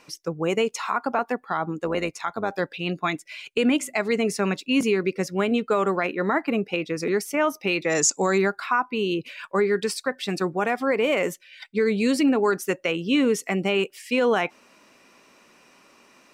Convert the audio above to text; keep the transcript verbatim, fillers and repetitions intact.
the way they talk about their problem, the way they talk about their pain points, it makes everything so much easier, because when you go to write your marketing pages or your sales pages or your copy or your descriptions or whatever it is, you're using the words that they use and they feel like